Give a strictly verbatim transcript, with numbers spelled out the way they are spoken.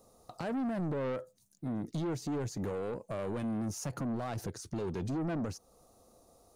I remember um, years, years ago, uh, when Second Life exploded. Do you remember?